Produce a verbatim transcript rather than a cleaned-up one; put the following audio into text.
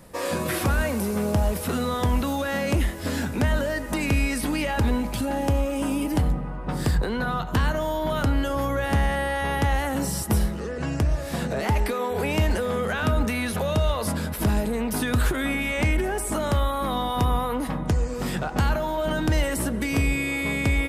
Finding life along the way, melodies we haven't played. No, I don't want no rest. Echoing around these walls, fighting to create a song. I don't